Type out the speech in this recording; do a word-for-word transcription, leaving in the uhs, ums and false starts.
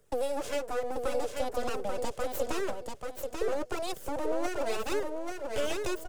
व्यवहार गर्नुपर्ने साथीलाई भेटेपछि त म पनि फुरुङ्ग भएर आकाश